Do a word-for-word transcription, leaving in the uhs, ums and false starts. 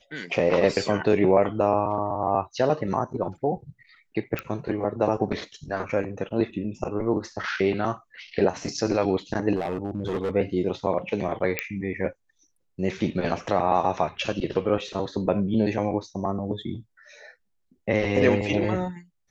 Mm, Cioè, per bellissimo. quanto riguarda sia la tematica un po', che per quanto riguarda la copertina, cioè all'interno del film sta proprio questa scena che è la stessa della copertina dell'album, solo che poi dietro sta la faccia di Marrakesh invece nel film è un'altra faccia dietro, però ci sta questo bambino, diciamo, con questa mano così. Ed è un E film?